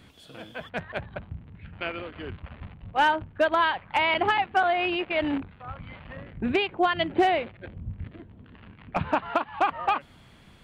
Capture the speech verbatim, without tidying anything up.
So. No, they're not good. Well, good luck, and hopefully you can Vic one and two.